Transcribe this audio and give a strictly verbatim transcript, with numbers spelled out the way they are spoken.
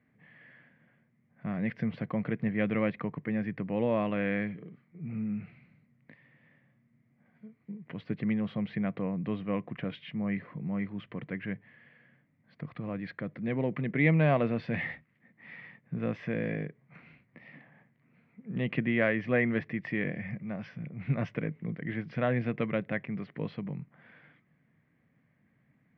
A nechcem sa konkrétne vyjadrovať, koľko peňazí to bolo, ale hm, v podstate minul som si na to dosť veľkú časť mojich, mojich úspor, takže z tohto hľadiska to nebolo úplne príjemné, ale zase, zase niekedy aj zlé investície nás, nás stretnú, takže snažím sa to brať takýmto spôsobom.